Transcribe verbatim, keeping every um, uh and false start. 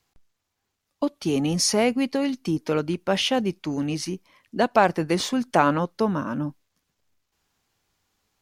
Ottiene in seguito il titolo di pascià di Tunisi da parte del sultano ottomano.